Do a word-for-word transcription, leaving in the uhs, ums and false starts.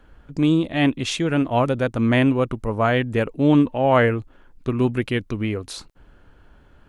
me and issued an order that the men were to provide their own oil to lubricate the wheels.